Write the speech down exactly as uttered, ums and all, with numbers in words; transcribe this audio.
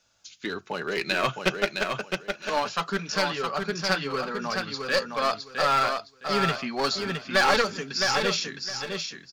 fear point right now. Point right now. Gosh, I couldn't tell you. I couldn't tell you whether or not he was fit. But uh, even if he was, even if he, I don't think this is an issue. This is an issue.